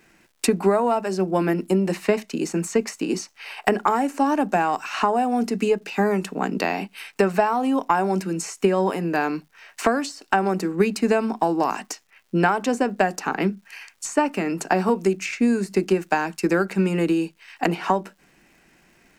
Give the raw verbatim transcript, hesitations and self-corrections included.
to grow up as a woman in the fifties and sixties. And I thought about how I want to be a parent one day, the value I want to instill in them. First, I want to read to them a lot, not just at bedtime. Second, I hope they choose to give back to their community and help